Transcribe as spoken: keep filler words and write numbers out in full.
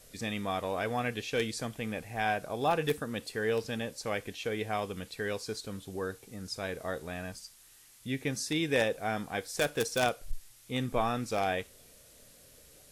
use any model. I wanted to show you something that had a lot of different materials in it so I could show you how the material systems work inside Artlantis. You can see that um, I've set this up in Bonsai